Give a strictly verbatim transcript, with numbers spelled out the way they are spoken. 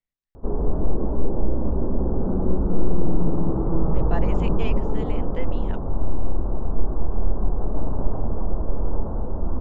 Me parece excelente, mija.